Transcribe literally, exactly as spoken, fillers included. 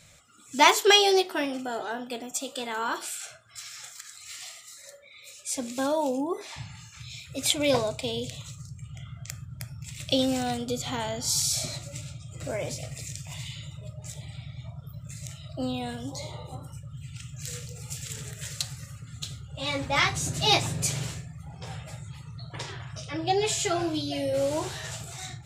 That's my unicorn bow. I'm gonna take it off. It's a bow. It's real, okay? And it has, where is it? And and that's it. I'm gonna show you